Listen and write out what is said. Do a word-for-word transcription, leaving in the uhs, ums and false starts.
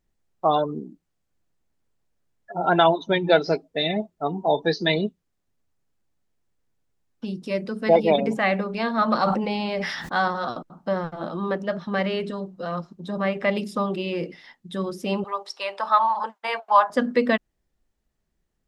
Announcement कर सकते हैं हम ऑफिस में ही। ठीक है, तो फिर क्या ये कह भी रहे डिसाइड हो गया। हम अपने आ, आ, मतलब हमारे जो आ, जो हमारे कलीग्स होंगे जो सेम ग्रुप्स के, तो हम उन्हें व्हाट्सएप पे कर